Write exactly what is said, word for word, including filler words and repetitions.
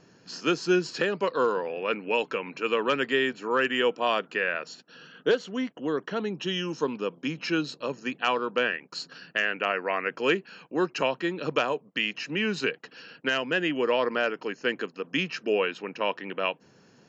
This is Tampa Earl, and welcome to the Renegades Radio Podcast. This week, we're coming to you from the beaches of the Outer Banks, and ironically, we're talking about beach music. Now, many would automatically think of the Beach Boys when talking about